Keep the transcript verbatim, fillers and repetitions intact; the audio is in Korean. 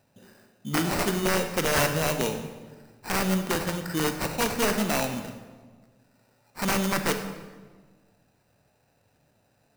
밀실로 들어가게 하고 하나님께서는 그의 커서에서 나옵니다. 하나님의 백,